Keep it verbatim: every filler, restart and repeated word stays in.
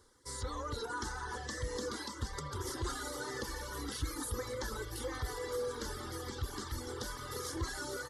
So light, thrilling keeps me in the game. Thrilling.